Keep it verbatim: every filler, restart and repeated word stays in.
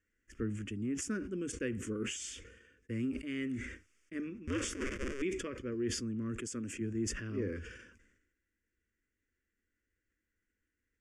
Pittsburgh, Virginia. It's not the most diverse thing, and and mostly we've talked about recently, Marcus, on a few of these how. Yeah.